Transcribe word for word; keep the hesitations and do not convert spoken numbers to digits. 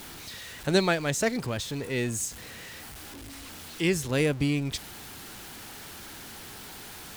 And then my, my second question is, is Leia being